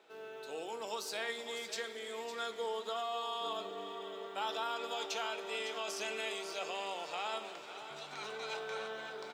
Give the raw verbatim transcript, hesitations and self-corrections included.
تو اون حسینی که میون گودال بغل و کردی واسه نیزه ها هم